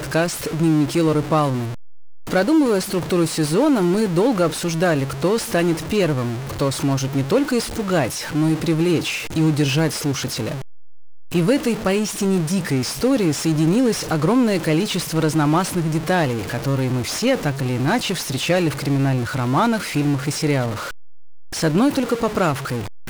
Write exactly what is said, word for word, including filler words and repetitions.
Подкаст «Дневники Лоры Палны». Продумывая структуру сезона, мы долго обсуждали, кто станет первым, кто сможет не только испугать, но и привлечь и удержать слушателя. И в этой поистине дикой истории соединилось огромное количество разномастных деталей, которые мы все так или иначе встречали в криминальных романах, фильмах и сериалах. С одной только поправкой.